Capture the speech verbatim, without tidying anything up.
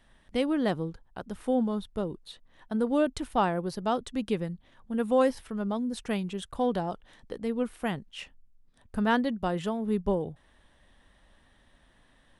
They were levelled at the foremost boats, and the word to fire was about to be given when a voice from among the strangers called out that they were French, commanded by Jean Ribault.